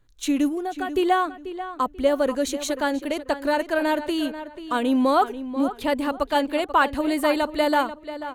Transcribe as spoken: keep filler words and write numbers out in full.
चिडवू नका तिला. आपल्या वर्गशिक्षकांकडे तक्रार करणार ती आणि मग मुख्याध्यापकांकडे पाठवले जाईल आपल्याला.